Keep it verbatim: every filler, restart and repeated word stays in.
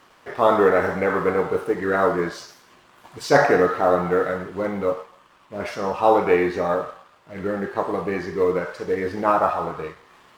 ponder and I have never been able to figure out is the secular calendar and when the national holidays are. I learned a couple of days ago that today is not a holiday.